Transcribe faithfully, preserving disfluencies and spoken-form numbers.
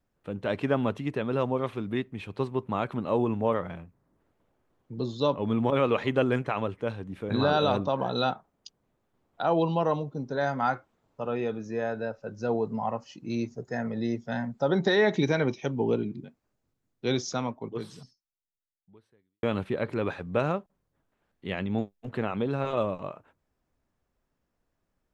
فانت اكيد اما تيجي تعملها مرة في البيت مش هتظبط معاك من اول مرة يعني، او بالظبط. من المرة الوحيدة اللي انت عملتها دي، فاهم، على لا لا الاقل. طبعا لا. اول مره ممكن تلاقيها معاك طريه بزياده، فتزود معرفش ايه، فتعمل ايه، فاهم؟ طب انت ايه اكل تاني بتحبه غير ال... غير السمك والبيتزا؟ بص بص يا كبير، انا في اكلة بحبها، يعني ممكن اعملها